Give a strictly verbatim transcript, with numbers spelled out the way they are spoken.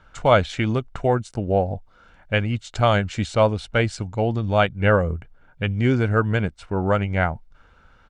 Twice she looked towards the wall, and each time she saw the space of golden light narrowed, and knew that her minutes were running out.